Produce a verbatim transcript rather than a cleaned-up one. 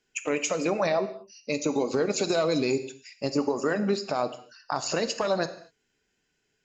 para a gente fazer um elo entre o governo federal eleito, entre o governo do estado, a frente parlamentar